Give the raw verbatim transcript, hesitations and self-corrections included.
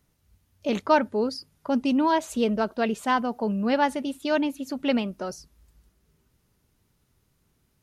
El corpus continúa siendo actualizado con nuevas ediciones y suplementos.